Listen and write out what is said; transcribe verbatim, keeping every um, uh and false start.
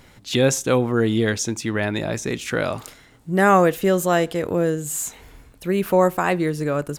just over a year since you ran the Ice Age Trail. No, it feels like it was three, four, five years ago at this